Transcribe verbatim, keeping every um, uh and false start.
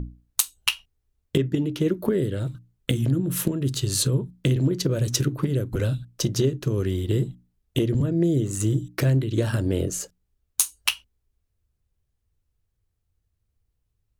Ebinika erikwera eine omufundikizo erimu ekibara kirikwiragura kigyetoreire erimu amaizi kandi eri aha meeza.